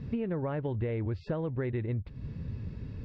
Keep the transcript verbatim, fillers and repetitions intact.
Thean Arrival Day was celebrated in